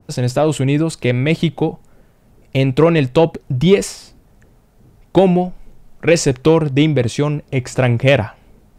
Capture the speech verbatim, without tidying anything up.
en Estados Unidos que México entró en el top diez como receptor de inversión extranjera.